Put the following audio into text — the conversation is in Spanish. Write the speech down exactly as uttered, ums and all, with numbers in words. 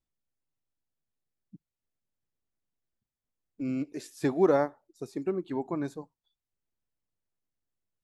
Mm, es segura, o sea, siempre me equivoco en eso.